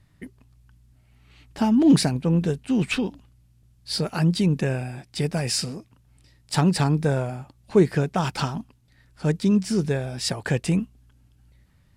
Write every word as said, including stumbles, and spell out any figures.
他梦想中的住处是安静的接待室、长长的会客大堂和精致的小客厅。